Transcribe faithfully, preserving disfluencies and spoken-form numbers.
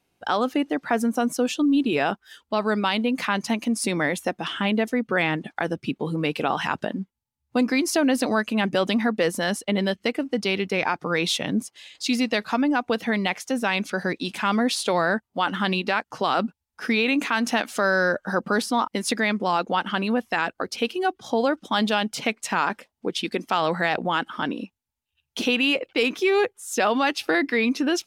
elevate their presence on social media while reminding content consumers that behind every brand are the people who make it all happen. When Greenstone isn't working on building her business and in the thick of the day-to-day operations, she's either coming up with her next design for her e-commerce store, want honey dot club, creating content for her personal Instagram blog, Want Honey With That, or taking a polar plunge on TikTok, which you can follow her at Want Honey. Katie, thank you so much for agreeing to this